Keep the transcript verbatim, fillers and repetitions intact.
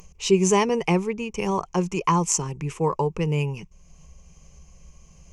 She examined every detail of the outside before opening it.